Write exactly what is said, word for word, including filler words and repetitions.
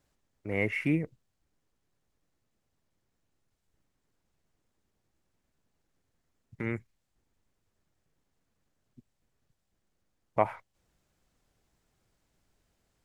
ماشي. مم. صح.